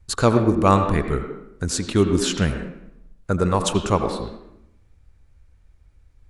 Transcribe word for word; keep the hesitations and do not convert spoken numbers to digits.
was covered with brown paper and secured with string, and the knots were troublesome.